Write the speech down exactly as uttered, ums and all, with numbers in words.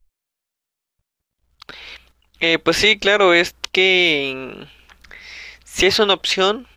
Eh, pues sí, claro, es que sí es una opción,